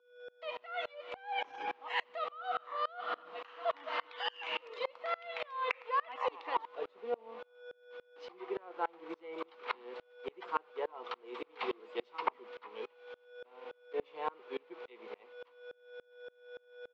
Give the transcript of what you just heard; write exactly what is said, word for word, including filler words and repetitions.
Açılıyor mu? Şimdi birazdan gireceğimiz yedi kat yer altında yedi bin yıllık yaşam kültürünü yaşayan Ürgüp evine